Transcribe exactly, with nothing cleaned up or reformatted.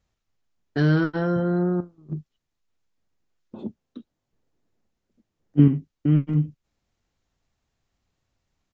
うーん。うん、うん、